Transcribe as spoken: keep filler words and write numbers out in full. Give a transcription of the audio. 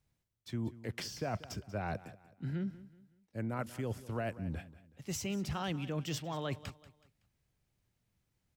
to accept that mm-hmm. and not feel threatened. At the same time, you don't just want to like